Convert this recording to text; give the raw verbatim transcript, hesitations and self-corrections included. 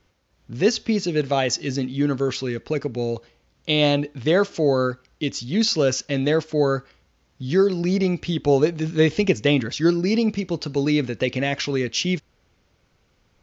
This piece of advice isn't universally applicable, and therefore it's useless, and therefore you're leading people, they, they think it's dangerous. You're leading people to believe that they can actually achieve